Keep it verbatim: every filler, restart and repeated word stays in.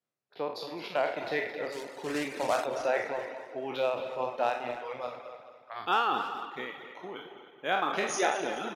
Cloud Solution Architect, also Kollegen vom Anton Zeigner oder von Daniel Neumann. Ah, okay, cool. Ja, man kennt sie ja alle, ne?